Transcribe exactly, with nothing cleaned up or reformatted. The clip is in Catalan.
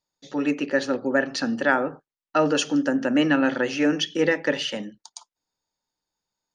polítiques del govern central, el descontentament a les regions era creixent.